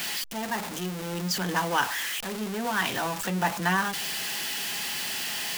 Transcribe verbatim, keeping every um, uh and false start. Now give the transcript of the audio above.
แค่บัตรยืนส่วนเราอะเรายืนไม่ไหวเราเป็นบัตรนั่ง